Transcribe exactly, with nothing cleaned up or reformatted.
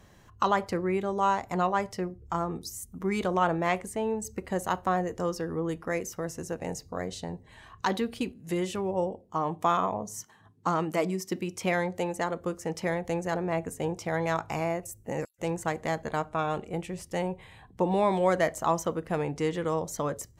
I like to read a lot, and I like to um, read a lot of magazines because I find that those are really great sources of inspiration. I do keep visual um, files. Um, that used to be tearing things out of books and tearing things out of magazines, tearing out ads, things like that that I found interesting. But more and more that's also becoming digital, so it's